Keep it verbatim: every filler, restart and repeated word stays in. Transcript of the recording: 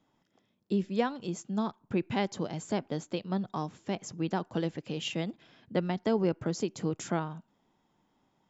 If Yang is not prepared to accept the statement of facts without qualification the matter will proceed to trial